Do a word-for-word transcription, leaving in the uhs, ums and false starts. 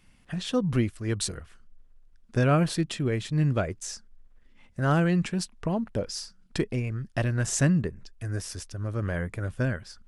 I shall briefly observe that our situation invites, and our interest prompt us to aim at an ascendant in the system of American affairs.